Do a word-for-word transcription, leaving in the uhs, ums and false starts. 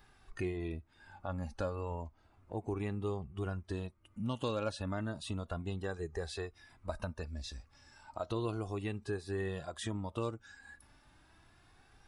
que han estado ocurriendo durante no toda la semana, sino también ya desde hace bastantes meses. A todos los oyentes de Acción Motor,